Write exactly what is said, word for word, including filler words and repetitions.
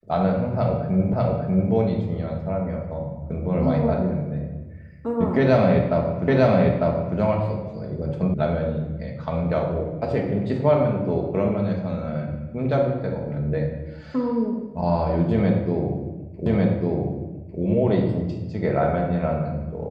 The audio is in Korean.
나는 항상 근상, 근본이 중요한 사람이어서 근본을 많이 어, 따지는데 어, 육개장을 일단 육개장을 일단 부정할 수 없어. 이건 전라면이 예, 강자고 사실 김치 소라면도 그런 면에서는 흠잡을 데가 없는데 어, 아 요즘에 또 요즘에 또 오모리 김치찌개 라면이라는 또